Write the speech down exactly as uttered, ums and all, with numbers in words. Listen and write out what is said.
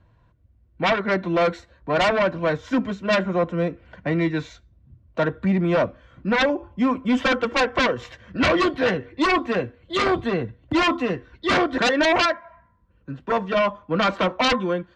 Mario Kart Deluxe, but I wanted to play Super Smash Bros. Ultimate, and he just started beating me up. No, you you start the fight first. No, you did. You did. You did. You did. You did. You did. You know what? Since both of y'all will not stop arguing,